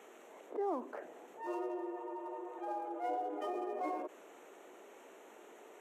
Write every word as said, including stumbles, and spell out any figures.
Look!